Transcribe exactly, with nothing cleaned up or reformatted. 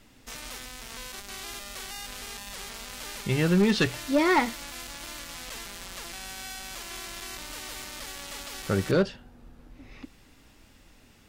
You hear the music? Yeah. Very good.